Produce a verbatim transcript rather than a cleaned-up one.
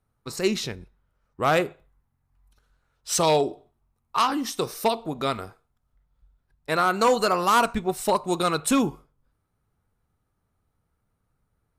conversation, right? So I used to fuck with Gunna. And I know that a lot of people fuck with Gunna too.